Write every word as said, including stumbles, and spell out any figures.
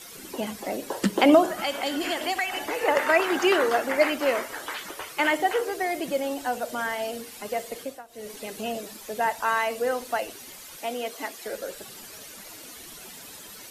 Yeah, right. And most, I, I, yeah, right, right, we do, we really do. And I said this at the very beginning of my, I guess, the kickoff to this campaign, so that I will fight any attempt to reverse it.